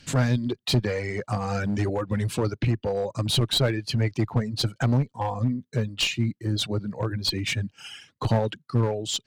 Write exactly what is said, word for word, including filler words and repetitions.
friend today on the award-winning For the People. I'm so excited to make the acquaintance of Emily Ong, and she is with an organization called Girls